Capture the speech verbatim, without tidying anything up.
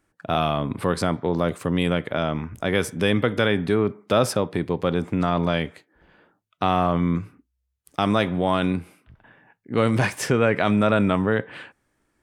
Um, for example, like for me, like um, I guess the impact that I do does help people, but it's not like um, I'm like one going back to like I'm not a number.